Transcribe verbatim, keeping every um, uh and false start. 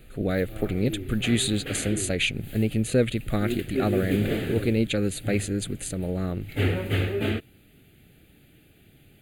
way of putting it, produces a sensation, and the Conservative Party at the other end look in each other's faces with some alarm.